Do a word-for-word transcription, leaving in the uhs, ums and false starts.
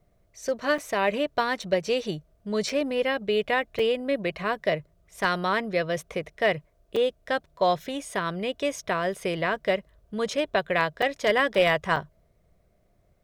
सुबह साढ़े पाँच बजे ही, मुझे मेरा बेटा ट्रेन में बिठाकर, सामान व्यवस्थित कर, एक कप कॉफ़ी सामने के स्टाल से लाकर, मुझे पकड़ाकर चला गया था।